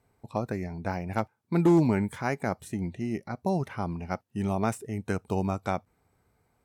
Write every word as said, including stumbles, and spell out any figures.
พวกเขาแต่อย่างใดนะครับมันดูเหมือนคล้ายกับสิ่งที่ Apple ทำนะครับอีลอน มัสก์เองเติบโตมากับ